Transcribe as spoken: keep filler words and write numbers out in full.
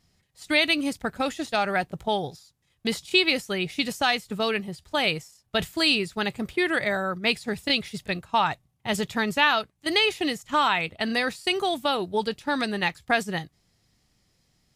stranding his precocious daughter at the polls. Mischievously, she decides to vote in his place, but flees when a computer error makes her think she's been caught. As it turns out, the nation is tied, and their single vote will determine the next president.